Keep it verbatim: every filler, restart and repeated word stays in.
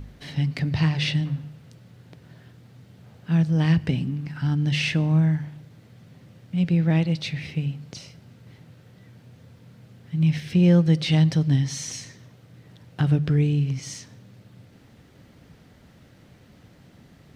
and compassion are lapping on the shore, maybe right at your feet. And you feel the gentleness of a breeze.